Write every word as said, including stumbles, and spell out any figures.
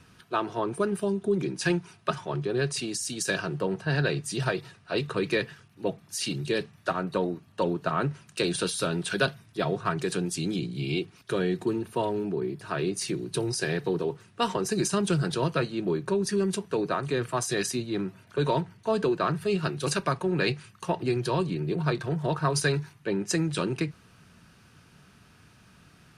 南韓軍方官員稱，北韓嘅呢一次試射行動睇起嚟只係喺佢嘅目前嘅彈道導彈技術上取得有限嘅進展而已。據官方媒體朝中社報導，北韓星期三進行咗第二枚高超音速導彈嘅發射試驗。據講，該導彈飛行咗七百公里，確認咗燃料系統可靠性並精準擊